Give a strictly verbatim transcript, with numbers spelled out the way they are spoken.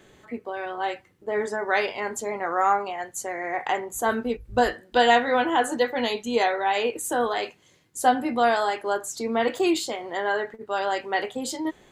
People are like, there's a right answer and a wrong answer, and some people, but but everyone has a different idea, right? So like, some people are like, let's do medication, and other people are like, medication